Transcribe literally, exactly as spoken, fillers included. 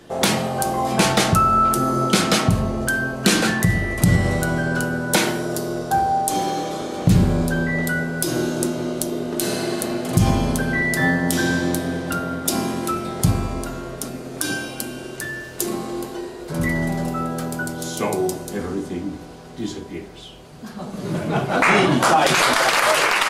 So everything disappears.